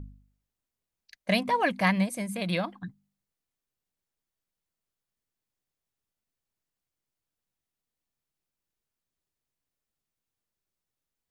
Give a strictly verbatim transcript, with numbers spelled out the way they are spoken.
¿Treinta volcanes? ¿En serio?